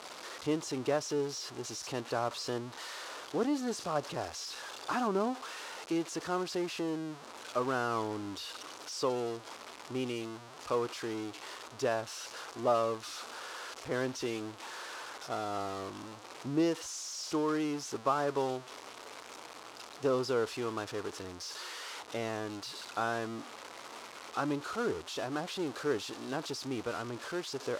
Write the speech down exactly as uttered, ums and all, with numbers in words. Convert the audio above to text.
Hints and guesses. This is Kent Dobson. What is this podcast? I don't know. It's a conversation around soul, meaning, poetry, death, love, parenting, um, myths, stories, the Bible. Those are a few of my favorite things. And I'm I'm encouraged. I'm actually encouraged, not just me, but I'm encouraged that there